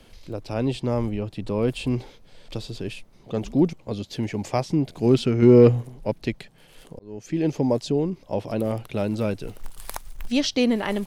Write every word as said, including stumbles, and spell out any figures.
Die lateinischen Namen wie auch die deutschen, das ist echt ganz gut. Also ziemlich umfassend, Größe, Höhe, Optik, also viel Information auf einer kleinen Seite. Wir stehen in einem